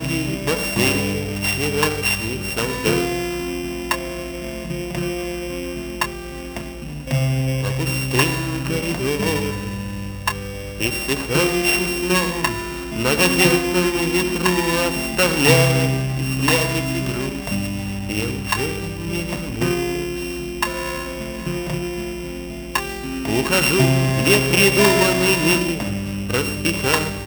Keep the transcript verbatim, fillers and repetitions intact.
wcześniej sądzę. Po pustynkę idą i wsłuchałem się snom. Na gazetę ветру оставляет и слезы и грусть. Я уже не вернусь. Ухожу в непридуманный мир, распихав